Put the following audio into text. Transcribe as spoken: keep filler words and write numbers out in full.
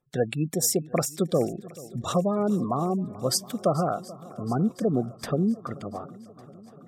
अत्र गीतस्य प्रस्तुतौ भवान् मां वस्तुतः मन्त्रमुग्धं कृतवान्।